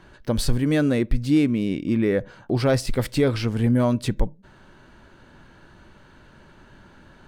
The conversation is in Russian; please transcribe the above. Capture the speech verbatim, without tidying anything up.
там современной эпидемии или ужастиков тех же времен, типа